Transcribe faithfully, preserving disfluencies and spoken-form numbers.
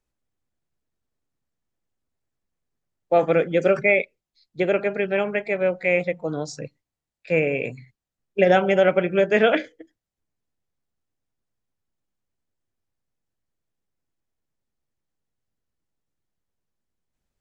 Wow, pero yo creo que, yo creo que el primer hombre que veo que reconoce que le da miedo a la película de terror.